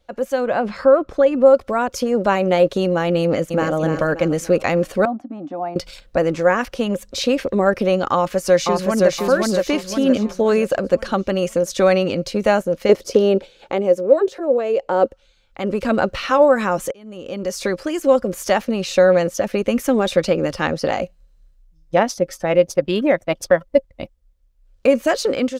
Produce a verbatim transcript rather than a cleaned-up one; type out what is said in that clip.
Episode of Her Playbook brought to you by Nike. My name is Madeline Burke, and this week I'm thrilled to be joined by the DraftKings Chief Marketing Officer. She was one of the first fifteen employees of the company since joining in two thousand fifteen and has worked her way up and become a powerhouse in the industry. Please welcome Stephanie Sherman. Stephanie, thanks so much for taking the time today. Yes, excited to be here. Thanks for having me. It's such an interesting